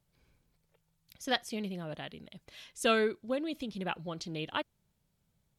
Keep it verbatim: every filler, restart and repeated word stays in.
So that's the only thing I would add in there. So when we're thinking about want and need, I